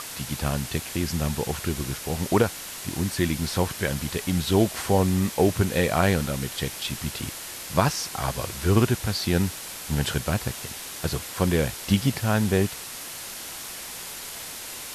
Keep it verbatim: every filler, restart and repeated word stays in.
digitalen Tech-Krisen, da haben wir oft drüber gesprochen, oder die unzähligen Softwareanbieter im Sog von OpenAI und damit ChatGPT. Was aber würde passieren, wenn wir einen Schritt weitergehen? Also von der digitalen Welt